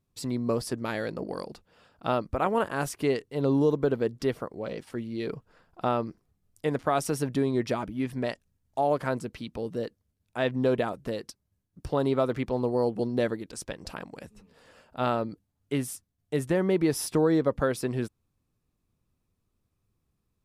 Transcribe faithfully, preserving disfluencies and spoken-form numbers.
person you most admire in the world. Um, but I want to ask it in a little bit of a different way for you. Um, in the process of doing your job, you've met all kinds of people that I have no doubt that plenty of other people in the world will never get to spend time with. Um, is is there maybe a story of a person who's